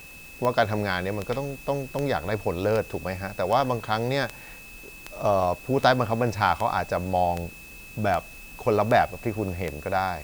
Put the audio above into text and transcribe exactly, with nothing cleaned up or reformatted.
ว่าการทำงานเนี่ยมันก็ต้องต้องต้องอยากได้ผลเลิศถูกไหมฮะแต่ว่าบางครั้งเนี่ยผู้ใต้บังคับบัญชาเขาอาจจะมองแบบคนละแบบกับที่คุณเห็นก็ได้